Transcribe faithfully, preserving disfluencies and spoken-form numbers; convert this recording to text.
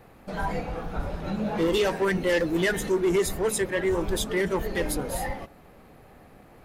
Perry appointed Williams to be his first Secretary of State of Texas.